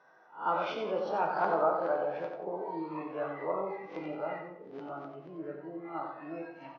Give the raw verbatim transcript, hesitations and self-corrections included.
abashinjacyaha kandi bagaragaje ko uyu muryango wari ufite umugambi wo kugumana uruhinja rw'umwaka umwe